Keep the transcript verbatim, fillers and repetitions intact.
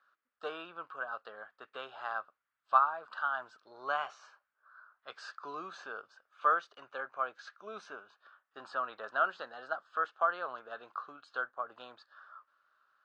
they even put out there that they have five times less exclusives, first and third party exclusives, than Sony does. Now understand, that is not first party only, that includes third party games.